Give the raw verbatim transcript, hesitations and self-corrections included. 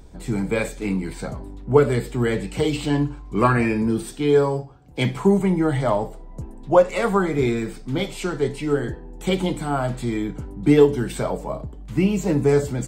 to invest in yourself. Whether it's through education, learning a new skill, improving your health, whatever it is, make sure that you're taking time to build yourself up. These investments